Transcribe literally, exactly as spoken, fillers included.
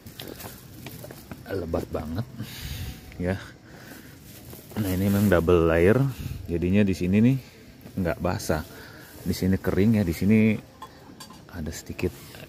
lebat banget ya. Nah ini memang double layer, jadinya di sini nih nggak basah, di sini kering ya, di sini ada sedikit